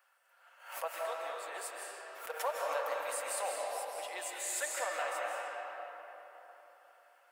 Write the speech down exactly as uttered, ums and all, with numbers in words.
But the good news is, the problem that N B C solves, which is synchronizing